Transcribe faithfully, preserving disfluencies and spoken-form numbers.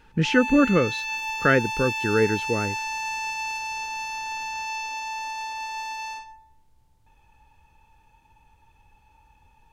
Monsieur Porthos, cried the procurator's wife.